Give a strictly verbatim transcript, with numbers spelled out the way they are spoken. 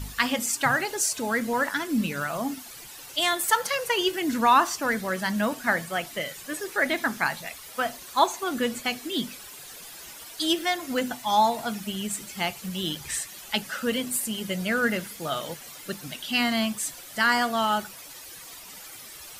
I had started a storyboard on Miro, and sometimes I even draw storyboards on note cards like this. This is for a different project, but also a good technique. Even with all of these techniques, I couldn't see the narrative flow with the mechanics, dialogue,